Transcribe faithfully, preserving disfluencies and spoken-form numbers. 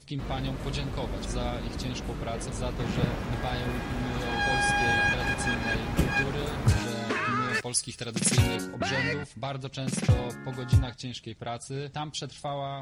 Wszystkim paniom podziękować za ich ciężką pracę, za to, że dbają i pilnują polskiej tradycyjnej kultury, że pilnują polskich tradycyjnych obrzędów. Bardzo często po godzinach ciężkiej pracy tam przetrwała